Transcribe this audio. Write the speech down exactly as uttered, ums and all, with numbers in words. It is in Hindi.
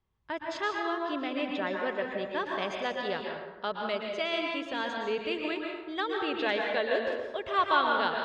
अच्छा हुआ कि मैंने ड्राइवर रखने का फैसला किया। अब मैं चैन की सांस लेते हुए लंबी ड्राइव का लुत्फ उठा पाऊंगा।